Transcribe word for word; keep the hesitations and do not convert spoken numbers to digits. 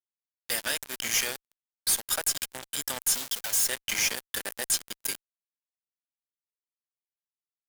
Les règles du jeûne sont pratiquement identiques à celles du jeûne de la nativité.